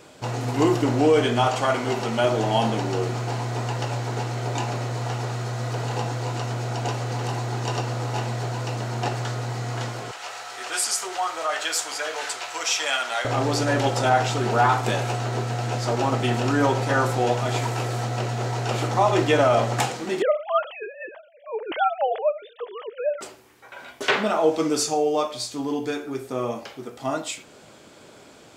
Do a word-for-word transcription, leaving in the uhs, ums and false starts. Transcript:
Move the wood and not try to move the metal on the wood. Okay, this is the one that I just was able to push in. I, I wasn't able to actually wrap it. So I want to be real careful. I should, I should probably get a... Let me get... I'm going to open this hole up just a little bit with, uh, with a punch.